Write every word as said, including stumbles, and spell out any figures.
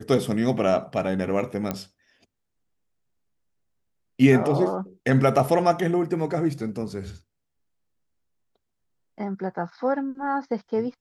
de sonido para, para enervarte más. Y entonces, Oh, en plataforma, ¿qué es lo último que has visto entonces? en plataformas, es que he visto